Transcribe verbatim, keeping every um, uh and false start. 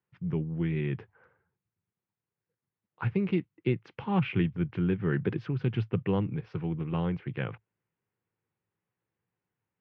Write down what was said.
the weird. I think it it's partially the delivery, but it's also just the bluntness of all the lines we get.